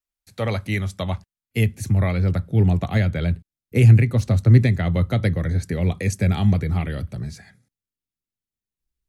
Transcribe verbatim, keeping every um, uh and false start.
todella kiinnostava eettis-moraaliselta kulmalta ajatellen. Eihän rikostausta mitenkään voi kategorisesti olla esteenä ammatin harjoittamiseen.